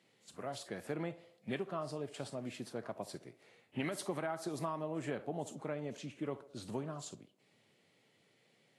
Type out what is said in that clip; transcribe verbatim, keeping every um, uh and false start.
Zbrojařské firmy nedokázaly včas navýšit své kapacity. Německo v reakci oznámilo, že pomoc Ukrajině příští rok zdvojnásobí.